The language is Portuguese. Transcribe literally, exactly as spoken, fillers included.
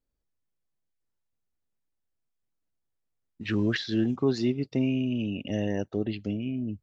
Justo, inclusive tem é, atores bem